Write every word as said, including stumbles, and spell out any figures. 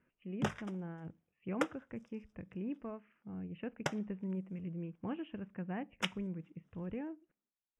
стилистом на съемках каких-то, клипов, еще с какими-то знаменитыми людьми. Можешь рассказать какую-нибудь историю